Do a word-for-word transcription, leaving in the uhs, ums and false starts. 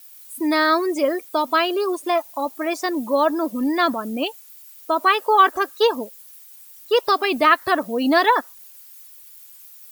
स्नाउन्जेल, तपाईँले उसलाई अपरेसन गर्नुहुन्न भन्ने तपाईँको अर्थ के हो? के तपाईँ डाक्टर होइन र?